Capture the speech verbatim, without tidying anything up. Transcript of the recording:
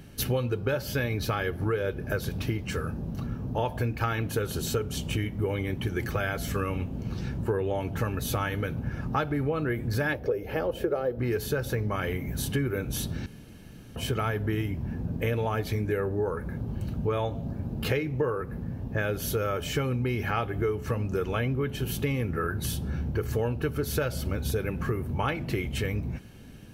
It's one of the best things I have read as a teacher. Oftentimes as a substitute going into the classroom for a long-term assignment, I'd be wondering exactly how should I be assessing my students? Should I be analyzing their work? Well, Kay Burke has uh, shown me how to go from the language of standards to formative assessments that improve my teaching